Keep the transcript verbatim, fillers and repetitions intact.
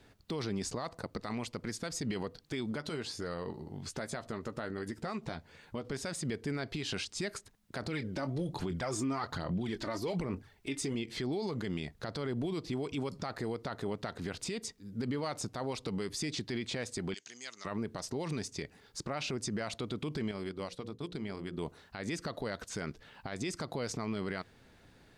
тоже не сладко, потому что представь себе, вот ты готовишься стать автором тотального диктанта, вот представь себе, ты напишешь текст, который до буквы, до знака будет разобран этими филологами, которые будут его и вот так, и вот так, и вот так вертеть, добиваться того, чтобы все четыре части были примерно равны по сложности, спрашивать тебя, а что ты тут имел в виду, а что ты тут имел в виду, а здесь какой акцент, а здесь какой основной вариант.